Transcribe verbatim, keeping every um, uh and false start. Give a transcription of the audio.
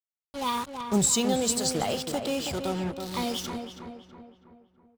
Ja. Und singen, ist das leicht für dich? Oder? Also.